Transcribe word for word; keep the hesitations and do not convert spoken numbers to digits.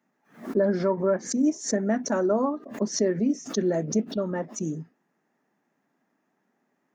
La géographie se met alors au service de la diplomatie.